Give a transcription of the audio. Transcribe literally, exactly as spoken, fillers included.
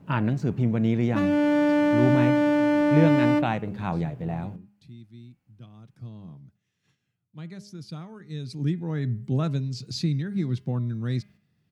อ่านหนังสือพิมพ์วันนี้หรือยังรู้ไหมเรื่องนั้นกลายเป็นข่าวใหญ่ไปแล้ว ที วี ดอท คอม My guest this hour is Leroy Blevins Senior He was born and raised